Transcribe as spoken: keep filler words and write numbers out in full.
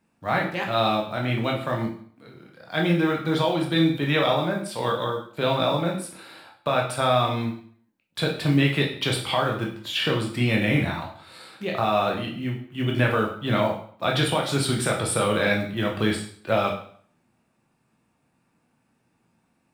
Right. Yeah. Uh, I mean, went from, I mean, there, there's always been video elements or, or film elements, but um, to, to make it just part of the show's D N A now. Yeah. Uh, you, you would never, you know, I just watched this week's episode and, you know, please, uh,